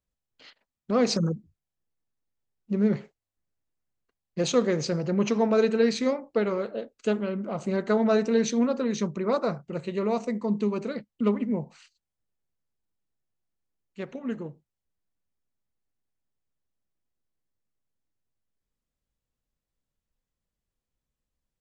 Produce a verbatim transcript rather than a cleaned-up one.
No, y se me, dime, dime. Eso que se mete mucho con Madrid Televisión, pero eh, que, eh, al fin y al cabo Madrid Televisión es una televisión privada, pero es que ellos lo hacen con T V tres, lo mismo, que es público.